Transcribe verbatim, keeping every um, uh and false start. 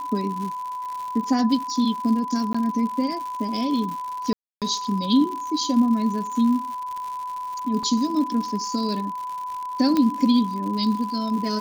coisas. Você sabe que quando eu tava na terceira série, que eu acho que nem se chama mais assim, eu tive uma professora tão incrível, eu lembro do nome dela